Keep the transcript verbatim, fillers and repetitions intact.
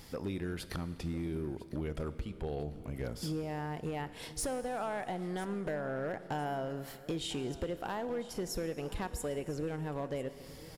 that leaders come to you with, or people, I guess? Yeah, yeah. So there are a number of issues, but if I were to sort of encapsulate it, because we don't have all day to